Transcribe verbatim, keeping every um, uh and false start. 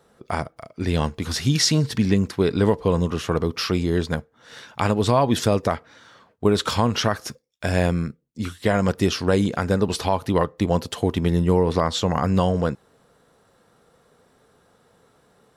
uh, Leon, because he seems to be linked with Liverpool and others for about three years now. And it was always felt that with his contract, um, you could get him at this rate, and then there was talk they, were, they wanted thirty million euros last summer, and no one went.